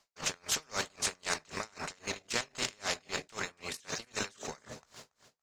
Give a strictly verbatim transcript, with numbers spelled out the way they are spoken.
cioè non solo agli insegnanti, ma anche ai dirigenti e ai direttori amministrativi delle scuole.